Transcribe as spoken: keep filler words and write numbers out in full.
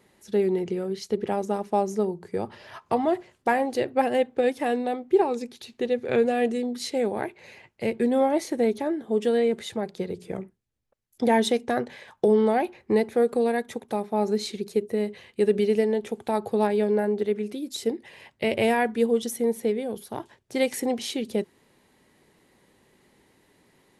Sıra yöneliyor, işte biraz daha fazla okuyor. Ama bence ben hep böyle kendimden birazcık küçüklere hep önerdiğim bir şey var. Ee, üniversitedeyken hocalara yapışmak gerekiyor. Gerçekten onlar network olarak çok daha fazla şirketi ya da birilerine çok daha kolay yönlendirebildiği için e, eğer bir hoca seni seviyorsa direkt seni bir şirket